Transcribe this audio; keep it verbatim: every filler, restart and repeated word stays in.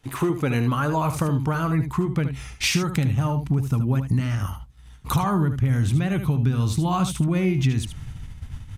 Crouppen and my law firm, Brown and Crouppen, sure can help with the what now. Car repairs, medical bills, lost wages.